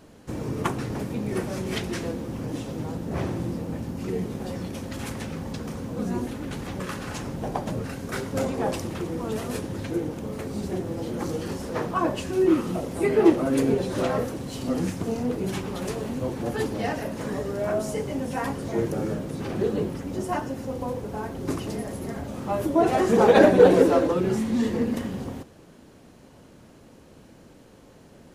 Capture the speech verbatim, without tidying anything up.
Ah, truly. You're going to forget it. I'm sitting in the back. Really? You just have to flip over the back of the chair. Yeah. Uh, what is that? Lotus.